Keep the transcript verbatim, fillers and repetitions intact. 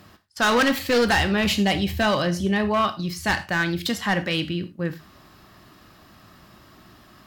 So I want to feel that emotion that you felt as, you know what, you've sat down, you've just had a baby with